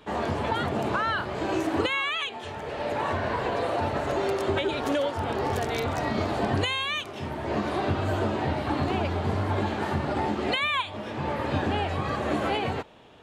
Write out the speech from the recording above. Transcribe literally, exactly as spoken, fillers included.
Ah! Nick! He ignores me, doesn't he? Nick! Nick! Nick! Nick! Nick!